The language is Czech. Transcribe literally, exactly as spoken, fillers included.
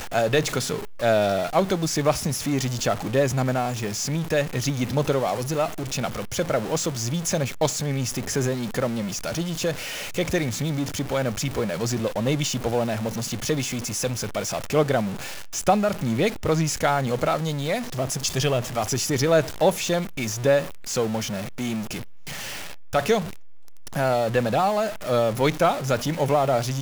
Dčko jsou uh, autobusy vlastnictví řidičáku. D znamená, že smíte řídit motorová vozidla určená pro přepravu osob z více než osmi místy k sezení, kromě místa řidiče, ke kterým smí být připojeno přípojné vozidlo o nejvyšší povolené hmotnosti převyšující sedm set padesát kilogramů. Standardní věk pro získání oprávnění je dvacet čtyři let. dvacet čtyři let, ovšem i zde jsou možné výjimky. Tak jo, uh, jdeme dále. Uh, Vojta zatím ovládá řidič